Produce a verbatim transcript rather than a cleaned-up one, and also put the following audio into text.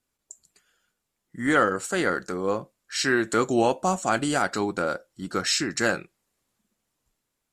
于尔费尔德是德国巴伐利亚州的一个市镇。